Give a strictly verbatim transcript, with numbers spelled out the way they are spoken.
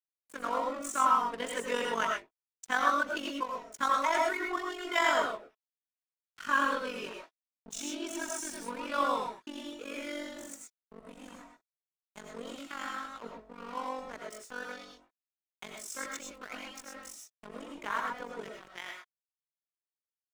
It's an old song, but it's a good one. Tell the people, tell everyone you know. Hallelujah. Jesus is real. He is real. And we have a world that is hurting and is searching for answers, and we've got to deliver that.